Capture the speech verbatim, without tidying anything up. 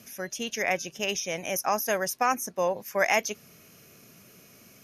for Teacher Education is also responsible for educating